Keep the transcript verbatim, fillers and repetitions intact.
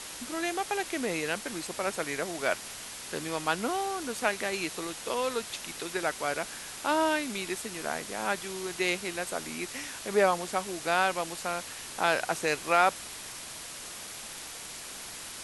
Un problema para que me dieran permiso para salir a jugar. Entonces mi mamá, no, no salga ahí, solo todos los chiquitos de la cuadra. Ay, mire señora, ya ayude, déjela salir. Ay, vea, vamos a jugar, vamos a, a, a hacer rap.